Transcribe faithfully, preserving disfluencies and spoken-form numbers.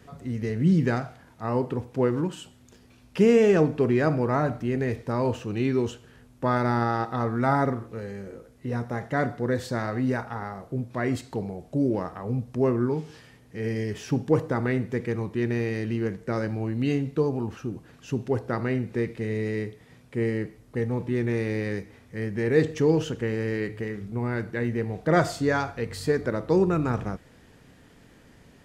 y de vida a otros pueblos? ¿Qué autoridad moral tiene Estados Unidos para hablar eh, y atacar por esa vía a un país como Cuba, a un pueblo eh, supuestamente que no tiene libertad de movimiento, su, supuestamente que, que, que no tiene eh, derechos, que, que no hay, hay democracia, etcétera? Toda una narrativa.